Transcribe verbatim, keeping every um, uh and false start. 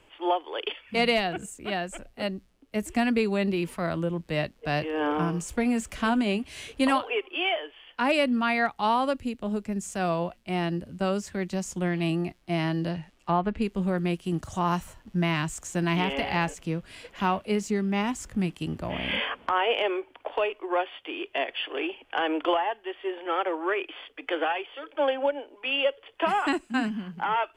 It's lovely. It is, yes. And it's going to be windy for a little bit, but yeah. um, spring is coming. You know, oh, it is. I admire all the people who can sew and those who are just learning and all the people who are making cloth masks. And I have yes. to ask you, how is your mask making going? I am quite rusty, actually. I'm glad this is not a race because I certainly wouldn't be at the top. uh,